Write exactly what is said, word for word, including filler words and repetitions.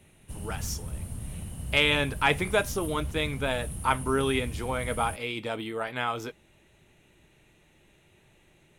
wrestling. And I think that's the one thing that I'm really enjoying about A E W right now is it